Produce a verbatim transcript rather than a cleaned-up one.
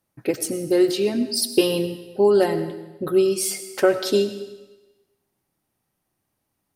It's in Belgium, Spain, Poland, Greece, Turkey.